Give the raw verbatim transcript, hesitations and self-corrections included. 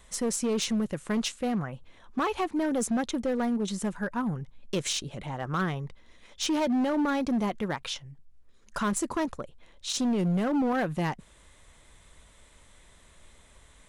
association with a French family, might have known as much of their language as of her own, if she had had a mind. She had no mind in that direction. Consequently, she knew no more of that